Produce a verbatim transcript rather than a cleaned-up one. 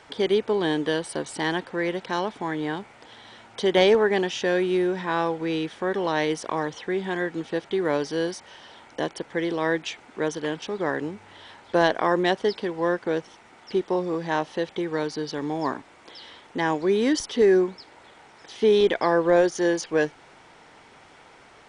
Kitty Belindis of Santa Clarita, California. Today we're going to show you how we fertilize our three hundred fifty roses. That's a pretty large residential garden, but our method could work with people who have fifty roses or more. Now, we used to feed our roses with